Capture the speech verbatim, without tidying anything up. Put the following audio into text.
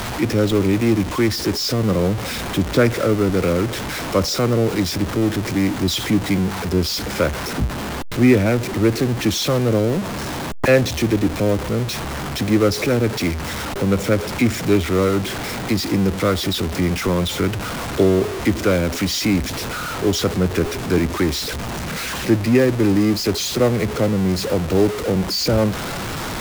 It has already requested SANRAL to take over the road, but SANRAL is reportedly disputing this fact. We have written to SANRAL and to the department to give us clarity on the fact if this road is in the process of being transferred or if they have received or submitted the request. The D A believes that strong economies are built on sound